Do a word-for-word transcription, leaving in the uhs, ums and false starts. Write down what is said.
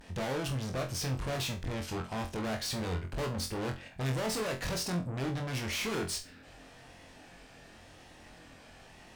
dollars, which is about the same price you pay for an off-the-rack suit at a department store. And they've also got custom made-to-measure shirts